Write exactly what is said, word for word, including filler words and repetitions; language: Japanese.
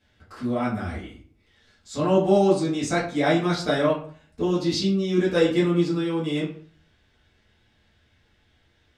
食わない。その坊主にさっき会いましたよ。と地震に揺れた池の水のように